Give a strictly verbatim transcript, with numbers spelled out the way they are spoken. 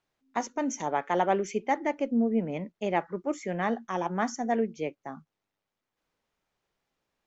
Es pensava que la velocitat d'aquest moviment era proporcional a la massa de l'objecte.